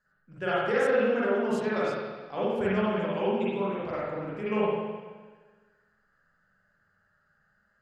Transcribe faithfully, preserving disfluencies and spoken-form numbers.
Drafteas el número uno, Sebas, a un fenómeno, a un unicornio para convertirlo